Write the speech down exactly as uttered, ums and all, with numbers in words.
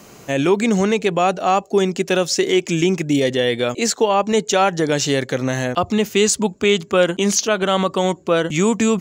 Login होने के बाद आपको इनकी तरफ से एक लिंक दिया जाएगा। इसको आपने चार जगह शेयर करना है, अपने फेसबुक पेज पर, इंस्टाग्राम अकाउंट पर, यूट्यूब